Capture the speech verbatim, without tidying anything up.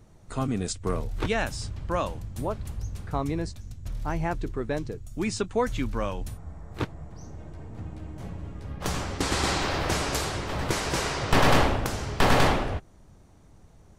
Communist bro. Yes, bro. What? Communist? I have to prevent it. We support you, bro.